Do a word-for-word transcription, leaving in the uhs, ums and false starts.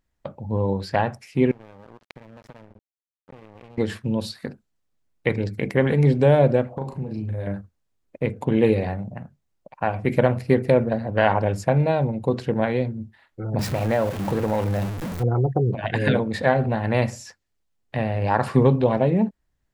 وساعات كتير مثلا انجلش في النص كده. الكلام الانجليش ده ده بحكم ال- الكلية يعني. في كلام كتير كده بقى, بقى على لساننا من كتر ما ايه، ما آه، سمعناه ومن كتر ما قلناه. انا عامه. أنا آه، لو مش قاعد مع ناس آه، يعرفوا يردوا عليا،